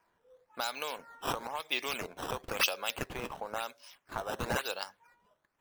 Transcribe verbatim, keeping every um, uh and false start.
ممنون، شماها بیرونین. صبح تا شب. من که توی خونم خبری ندارم.